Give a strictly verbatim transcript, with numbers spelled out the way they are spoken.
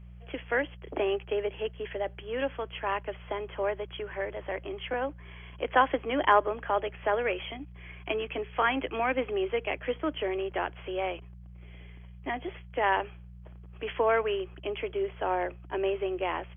To first thank David Hickey for that beautiful track of Centaur that you heard as our intro. It's off his new album called Acceleration, and you can find more of his music at crystal journey dot c a. Now, just uh, before we introduce our amazing guest,